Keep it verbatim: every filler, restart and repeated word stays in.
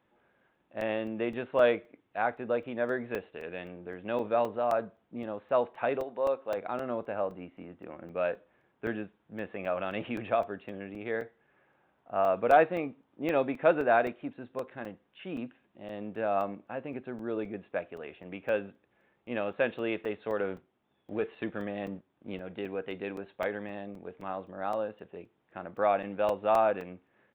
and they just like acted like he never existed. And there's no Val-Zod, you know, self-titled book. Like, I don't know what the hell D C is doing, but they're just missing out on a huge opportunity here. Uh, but I think, you know, because of that, it keeps this book kind of cheap, and um, I think it's a really good speculation because, you know, essentially if they sort of, with Superman, you know, did what they did with Spider-Man, with Miles Morales, if they kind of brought in Val-Zod and